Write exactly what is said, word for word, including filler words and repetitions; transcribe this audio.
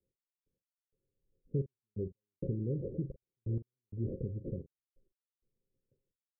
Czynności błyskawiczne.